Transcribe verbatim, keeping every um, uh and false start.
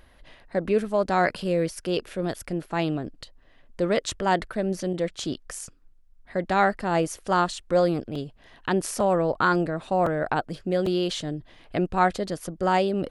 Her beautiful dark hair escaped from its confinement. The rich blood crimsoned her cheeks. Her dark eyes flashed brilliantly, and sorrow, anger, horror at the humiliation imparted a sublime